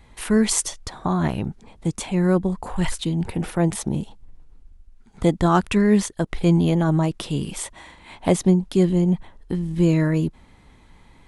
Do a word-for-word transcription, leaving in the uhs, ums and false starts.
first time the terrible question confronts me. The doctor's opinion on my case has been given very